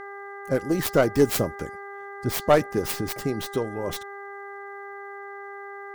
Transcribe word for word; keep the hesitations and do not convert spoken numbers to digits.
At least I did something. Despite this, his team still lost.